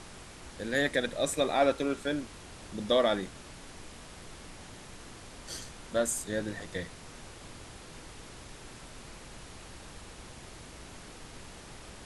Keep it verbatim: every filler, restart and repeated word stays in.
اللي هي كانت اصلا قاعده طول الفيلم بتدور عليه. بس هي دي الحكايه.